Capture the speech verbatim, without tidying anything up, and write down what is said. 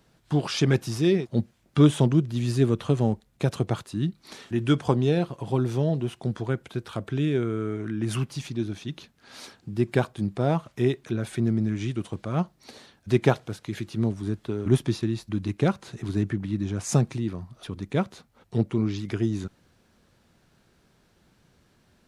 Pour schématiser, on peut sans doute diviser votre œuvre en quatre parties. Les deux premières relevant de ce qu'on pourrait peut-être appeler euh, les outils philosophiques. Descartes d'une part et la phénoménologie d'autre part. Descartes parce qu'effectivement vous êtes le spécialiste de Descartes et vous avez publié déjà cinq livres sur Descartes. Ontologie grise,